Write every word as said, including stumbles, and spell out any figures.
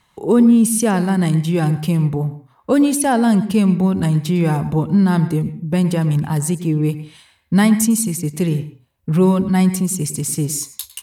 onye isi ala Naịjirịa nke mbụ. Onye isi ala nke mbụ Naịjirịa bụ Nnamdi Benjamin Azikiwe nineteen sixty-three ruo nineteen sixty-six.